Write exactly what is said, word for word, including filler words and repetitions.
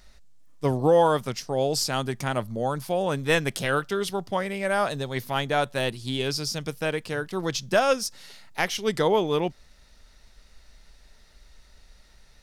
the roar of the trolls sounded kind of mournful, and then the characters were pointing it out, and then we find out that he is a sympathetic character, which does actually go a little